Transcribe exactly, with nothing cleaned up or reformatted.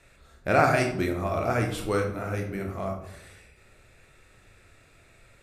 And I hate being hot. I hate sweating. I hate being hot.